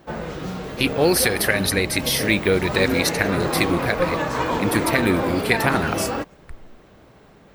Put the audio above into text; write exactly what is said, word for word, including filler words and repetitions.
He also translated Sri Goda Devi's Tamil Tiru Pepe into Telugu Kirtanas.